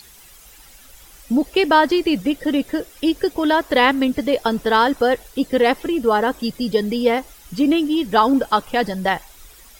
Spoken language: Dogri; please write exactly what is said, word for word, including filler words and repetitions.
मुक्केबाजी दी दिक्ख रिक्ख इक कोला त्रै मिंट दे अंतराल पर इक रेफरी द्वारा कीती जंदी ऐ जि'नें गी 'राउंड' आखेआ जंदा ऐ।